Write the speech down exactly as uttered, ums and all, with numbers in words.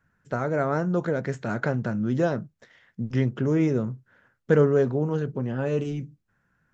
estaba grabando que la que estaba cantando y ya, yo incluido. Pero luego uno se ponía a ver y